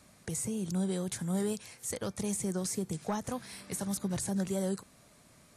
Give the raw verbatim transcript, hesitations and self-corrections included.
P C, el nueve ocho nueve, cero uno tres, dos siete cuatro. Estamos conversando el día de hoy